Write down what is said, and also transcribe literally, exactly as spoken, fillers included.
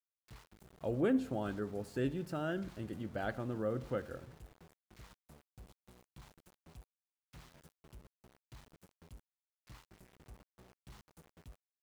A winch winder will save you time and get you back on the road quicker.